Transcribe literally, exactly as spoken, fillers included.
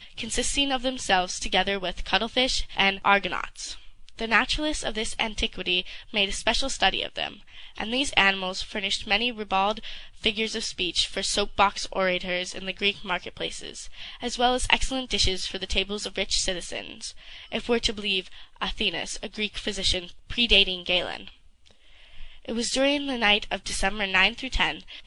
consisting of themselves together with cuttlefish and argonauts. The naturalists of this antiquity made a special study of them, and these animals furnished many ribald figures of speech for soap-box orators in the Greek market-places, as well as excellent dishes for the tables of rich citizens, if we're to believe Athenus, a Greek physician predating Galen. It was during the night of December ninth through tenth